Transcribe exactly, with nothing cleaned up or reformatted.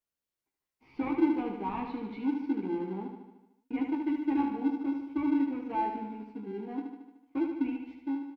Sobredosagem de insulina. E essa terceira busca, sobredosagem de insulina, foi crítica